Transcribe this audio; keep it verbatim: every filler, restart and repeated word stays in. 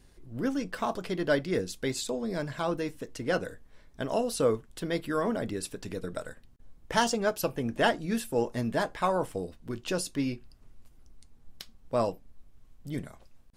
really complicated ideas based solely on how they fit together, and also to make your own ideas fit together better. Passing up something that useful and that powerful would just be, well, you know.